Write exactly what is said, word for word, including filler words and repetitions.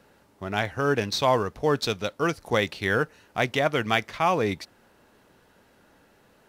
When I heard and saw reports of the earthquake here, I gathered my colleagues